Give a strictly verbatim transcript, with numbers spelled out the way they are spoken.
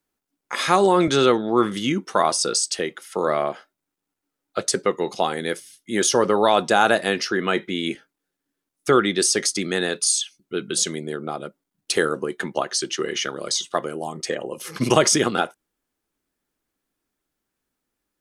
how long does a review process take for a, a typical client? If, you know, sort of the raw data entry might be thirty to sixty minutes, assuming they're not a terribly complex situation. I realize there's probably a long tail of complexity on that.